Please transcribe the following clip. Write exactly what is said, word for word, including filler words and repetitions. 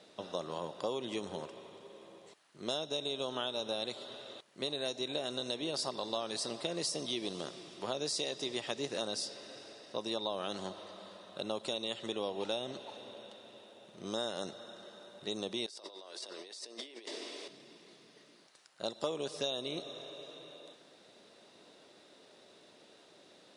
أفضل وهو قول الجمهور. ما دليلهم على ذلك؟ من الأدلة أن النبي صلى الله عليه وسلم كان يستنجي بالماء، وهذا سيأتي في حديث أنس رضي الله عنه أنه كان يحمل غلام ماء للنبي صلى الله عليه وسلم يستنجي به. القول الثاني